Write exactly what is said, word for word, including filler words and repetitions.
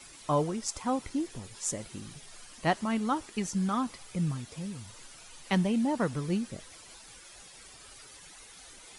"Always tell people," said he, "that my luck is not in my tail, and they never believe it."